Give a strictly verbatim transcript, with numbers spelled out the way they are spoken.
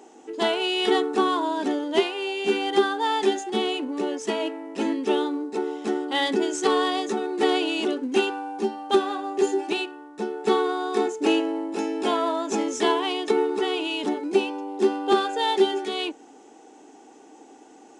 played upon a ladle, and his name was Aiken Drum, and his eyes were made of meatballs, meatballs, meatballs. His eyes were made of meatballs, and his name